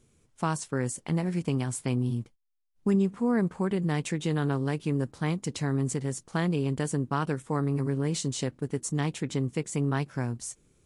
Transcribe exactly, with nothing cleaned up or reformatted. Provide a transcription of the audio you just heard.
phosphorus, and everything else they need. When you pour imported nitrogen on a legume, the plant determines it has plenty and doesn't bother forming a relationship with its nitrogen-fixing microbes.